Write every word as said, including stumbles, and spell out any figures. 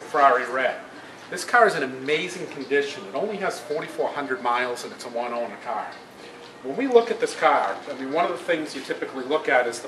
Ferrari Red. This car is in amazing condition. It only has forty-four hundred miles and it's a one-owner car. When we look at this car, I mean, one of the things you typically look at is the